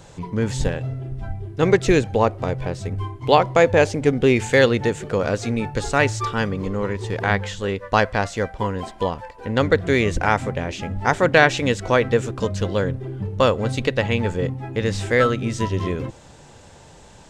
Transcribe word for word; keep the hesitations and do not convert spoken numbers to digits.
moveset. Number two is block bypassing. Block bypassing can be fairly difficult as you need precise timing in order to actually bypass your opponent's block. And number three is Afro dashing. Afro dashing is quite difficult to learn, but once you get the hang of it, it is fairly easy to do.